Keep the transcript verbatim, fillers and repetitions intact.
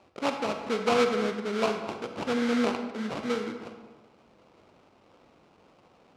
Cobwebs were woven over the legs that hung the net in sleeves.